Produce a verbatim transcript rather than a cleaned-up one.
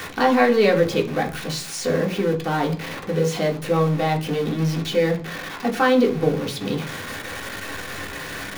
"I hardly ever take breakfast, sir," he replied, with his head thrown back in an easy chair. "I find it bores me."